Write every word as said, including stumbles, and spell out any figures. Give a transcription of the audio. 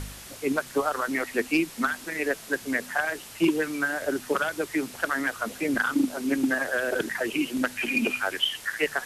يمثلوا أربعمائة وثلاثين، مع ثمانية آلاف وثلاثمائة حاج، فيهم الفرادى وفيهم سبعمائة وخمسين عام من الحجيج المسؤولين بالخارج.